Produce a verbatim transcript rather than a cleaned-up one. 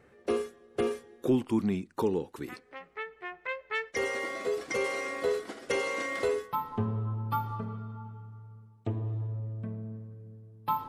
Kultúrny kolókvij.